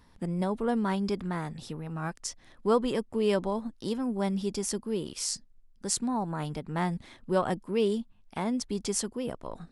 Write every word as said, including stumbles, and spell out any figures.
The nobler-minded man, he remarked, will be agreeable even when he disagrees. The small-minded man will agree and be disagreeable.